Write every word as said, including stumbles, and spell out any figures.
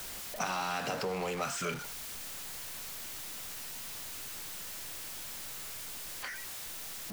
あだと思います。